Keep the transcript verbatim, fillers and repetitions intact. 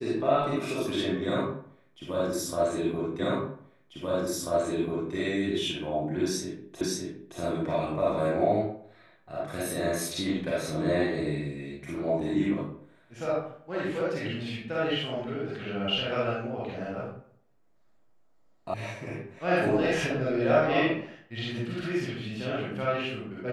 C'est pas quelque chose que j'aime bien. Tu vois, de se raser le côté. Tu vois, de se raser le côté, les cheveux en bleu, c'est, c'est, ça me parle pas vraiment. Après, c'est un style personnel et tout le monde est libre. C'est ça. Moi, une fois, c'est que je me suis teint les cheveux en bleu parce que j'avais un chagrin d'amour au Canada. Ouais, mon Pour, ex, elle m'avait largué et j'étais tout triste. Je me suis dit, tiens, je vais me faire les cheveux bleus. Bah,